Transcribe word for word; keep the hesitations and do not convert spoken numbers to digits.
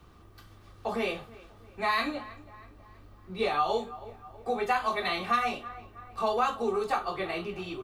โอเคงั้นเดี๋ยวกูไปจ้างออร์แกไนซ์ให้เพราะว่ากูรู้จักออร์แกไนซ์ดีๆอยู่